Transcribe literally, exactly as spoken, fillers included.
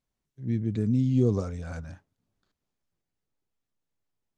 Birbirlerini yiyorlar yani.